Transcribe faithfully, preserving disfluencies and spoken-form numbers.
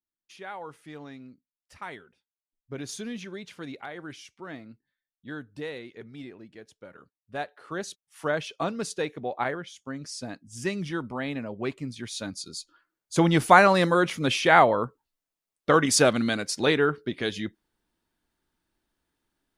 shower feeling tired. But as soon as you reach for the Irish Spring, your day immediately gets better. That crisp, fresh, unmistakable Irish Spring scent zings your brain and awakens your senses. So when you finally emerge from the shower, thirty-seven minutes later, because you